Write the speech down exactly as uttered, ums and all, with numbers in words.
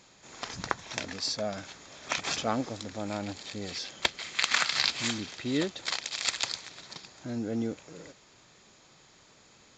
Now this uh, trunk of the banana tree is really peeled, and when you